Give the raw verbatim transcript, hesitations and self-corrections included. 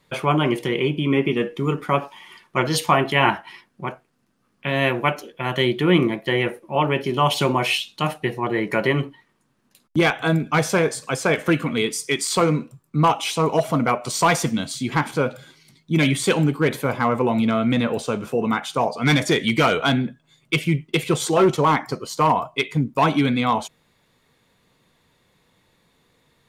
I was wondering if the A B, maybe the dual prop, but at this point, yeah, what uh, what are they doing? Like they have already lost so much stuff before they got in. Yeah, and I say it's I say it frequently. It's it's so much, so often about decisiveness. You have to, you know, you sit on the grid for however long, you know, a minute or so before the match starts, and then it's it. You go, and if you if you're slow to act at the start, it can bite you in the arse.